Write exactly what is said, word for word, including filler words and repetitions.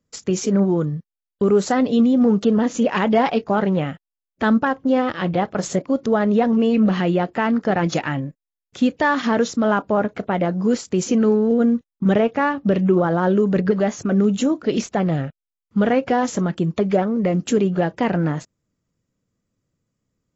Stisinwun. Urusan ini mungkin masih ada ekornya. Tampaknya ada persekutuan yang membahayakan kerajaan. Kita harus melapor kepada Gusti Sinuwun. Mereka berdua lalu bergegas menuju ke istana. Mereka semakin tegang dan curiga karena